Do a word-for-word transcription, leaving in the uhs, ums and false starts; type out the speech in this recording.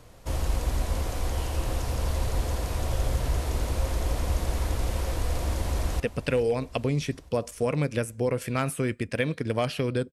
Patreon або інші платформи для збору фінансової підтримки для вашої аудиторії.